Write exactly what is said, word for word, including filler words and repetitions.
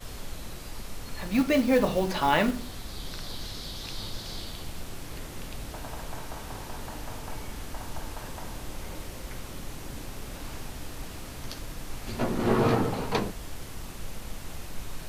Have you been here the whole time?